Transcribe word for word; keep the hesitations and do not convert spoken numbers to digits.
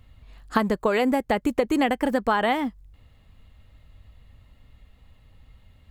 அந்த குழந்தை தத்தி தத்தி நடக்கறத பாரேன்.